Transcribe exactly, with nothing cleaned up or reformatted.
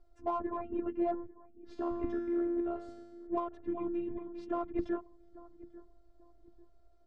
Bothering you again? Stop interfering with us. What do you mean, stop inter-